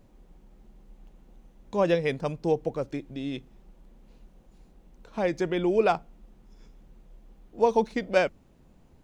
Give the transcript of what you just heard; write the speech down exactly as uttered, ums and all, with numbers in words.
ก็ยังเห็นทำตัวปกติดีใครจะไปรู้ล่ะว่าเขาคิดแบบ